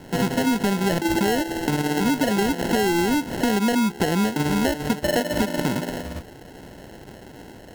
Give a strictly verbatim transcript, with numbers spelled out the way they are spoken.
Enfin, nous allons après, nous allons créer sur le même thème neuf pattes.